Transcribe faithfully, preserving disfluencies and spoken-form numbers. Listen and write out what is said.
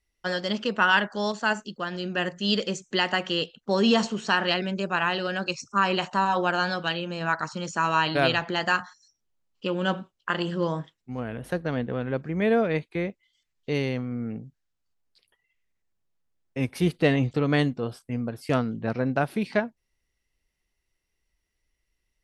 cuando tenés que pagar cosas y cuando invertir es plata que podías usar realmente para algo, ¿no? Que es, ay, la estaba guardando para irme de vacaciones a Bali, Claro. era plata que uno arriesgó. Bueno, exactamente. Bueno, lo primero es que em, existen instrumentos de inversión de renta fija